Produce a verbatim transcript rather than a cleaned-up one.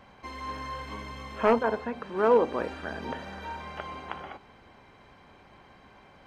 How about if I grow a boyfriend?